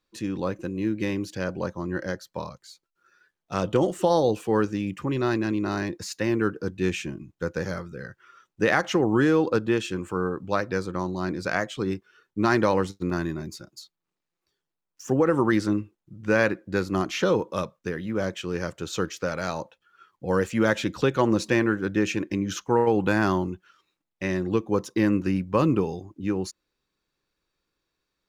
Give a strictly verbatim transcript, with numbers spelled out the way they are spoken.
to like the new games tab, like on your Xbox. Uh, don't fall for the twenty-nine ninety-nine standard edition that they have there. The actual real edition for Black Desert Online is actually nine dollars and ninety-nine cents. For whatever reason, that does not show up there. You actually have to search that out. Or if you actually click on the standard edition and you scroll down and look what's in the bundle, you'll